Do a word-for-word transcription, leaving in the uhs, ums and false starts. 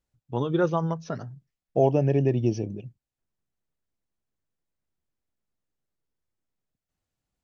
Bana biraz anlatsana. Orada nereleri gezebilirim?